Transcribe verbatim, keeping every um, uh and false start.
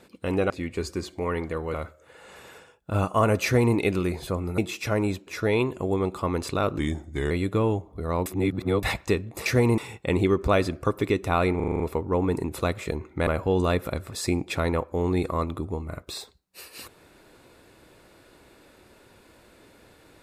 And then you just this morning, there was a, uh, on a train in Italy. So on the Chinese train, a woman comments loudly, "There you go. We're all affected." Training. And he replies in perfect Italian with a Roman inflection. "Man, my whole life I've seen China only on Google Maps."